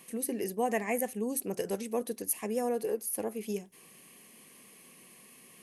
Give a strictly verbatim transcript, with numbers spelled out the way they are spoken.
فلوس الاسبوع ده، انا عايزه فلوس ما تقدريش برضو تسحبيها ولا تقدري تتصرفي فيها.